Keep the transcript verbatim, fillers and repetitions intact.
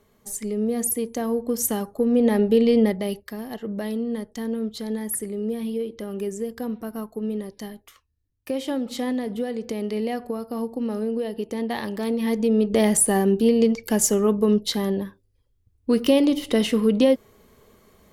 asilimia sita, huku saa kumi na mbili na dakika arobaini na tano mchana asilimia hiyo itaongezeka mpaka kumi na tatu. Kesho mchana jua litaendelea kuwaka huku mawingu yakitanda angani hadi mida ya saa mbili kasorobo mchana. Wikendi tutashuhudia